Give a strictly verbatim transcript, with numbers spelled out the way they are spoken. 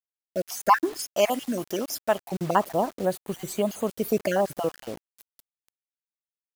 Els tancs eren inútils per combatre les posicions fortificades del riu.